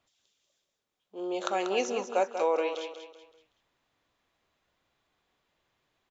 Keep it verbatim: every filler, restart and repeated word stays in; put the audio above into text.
механизм который